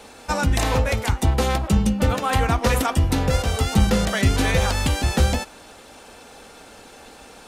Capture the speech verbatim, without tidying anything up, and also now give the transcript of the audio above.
A la discoteca. Vamos a llorar por esa pendeja.